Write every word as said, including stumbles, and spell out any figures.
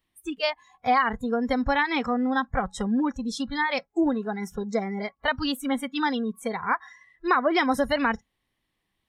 e arti contemporanee con un approccio multidisciplinare unico nel suo genere. Tra pochissime settimane inizierà, ma vogliamo soffermarci